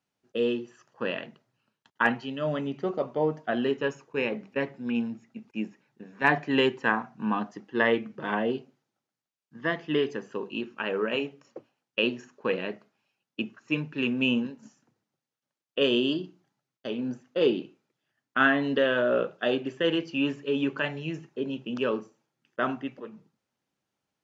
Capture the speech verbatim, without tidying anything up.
a squared. And you know, when you talk about a letter squared, that means it is that letter multiplied by that letter. So if I write a squared, it simply means a times a. And uh, I decided to use a. You can use anything else. Some people